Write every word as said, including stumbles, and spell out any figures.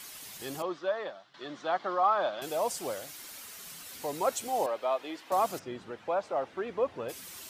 in Hosea, in Zechariah, and elsewhere. For much more about these prophecies, request our free booklet,